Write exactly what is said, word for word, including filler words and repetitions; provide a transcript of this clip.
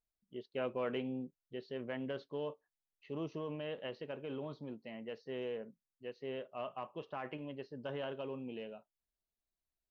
जिसके अकॉर्डिंग जैसे वेंडर्स को शुरू शुरू में ऐसे करके लोन्स मिलते हैं, जैसे जैसे आ, आपको स्टार्टिंग में जैसे दस हजार का लोन मिलेगा।